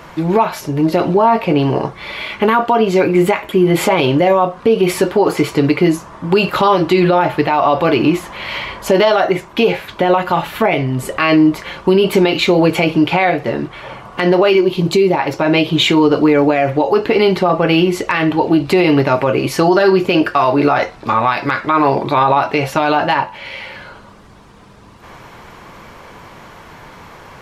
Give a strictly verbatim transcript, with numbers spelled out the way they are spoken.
rust and things don't work anymore. And our bodies are exactly the same. They're our biggest support system because we can't do life without our bodies. So they're like this gift, they're like our friends, and we need to make sure we're taking care of them. And the way that we can do that is by making sure that we're aware of what we're putting into our bodies and what we're doing with our bodies. So although we think, oh, we like, I like McDonald's, I like this, I like that,